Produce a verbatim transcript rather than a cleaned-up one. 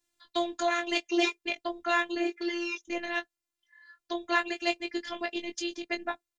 ตรงกลางเล็กๆเนี่ยตรงกลางเล็กๆเนี่ยนะตรงกลางเล็กๆนี่คือคำว่า energy ที่เป็นแบบ